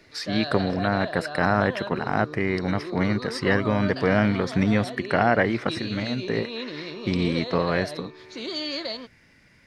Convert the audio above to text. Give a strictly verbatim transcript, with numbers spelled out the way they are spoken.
Sí, como una cascada de chocolate, una fuente, así algo donde puedan los niños picar ahí fácilmente y todo esto.